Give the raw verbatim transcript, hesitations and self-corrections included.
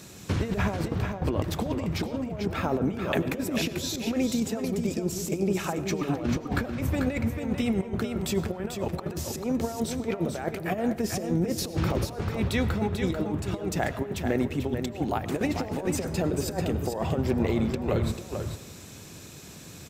It has blood. It's called the Jordan one Palomino, and because they ship so many details with the insanely high Jordan one Mocha, it's been nicknamed the Mocha two point oh. Got the same brown suede on the back and the same midsole color. They do come with a yellow tongue tag, which many people many people like. Now these drop on September the second for one hundred eighty dollars.